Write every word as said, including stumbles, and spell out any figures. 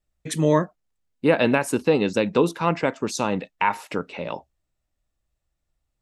more. Yeah, and that's the thing is like those contracts were signed after Cale.